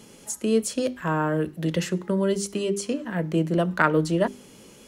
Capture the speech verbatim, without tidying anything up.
দিয়েছি আর দুইটা শুকনো মরিচ দিয়েছি আর দিয়ে দিলাম কালো জিরা।